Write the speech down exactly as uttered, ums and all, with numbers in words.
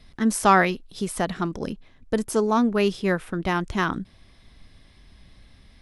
"I'm sorry," he said humbly, "but it's a long way here from downtown."